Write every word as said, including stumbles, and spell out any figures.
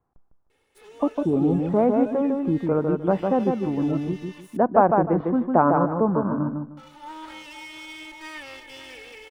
Ottiene in seguito il titolo di Pascià di Tunisi da parte del sultano ottomano.